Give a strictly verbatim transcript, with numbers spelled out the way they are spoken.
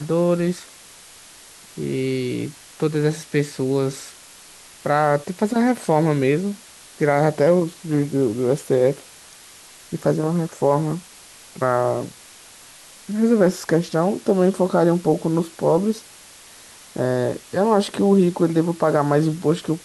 jogadores e todas essas pessoas pra ter- fazer uma reforma mesmo. Tirar até os do, do, do S T F e fazer uma reforma pra resolver essas questões. Também focaria um pouco nos pobres. É, eu não acho que o rico ele deva pagar mais imposto que o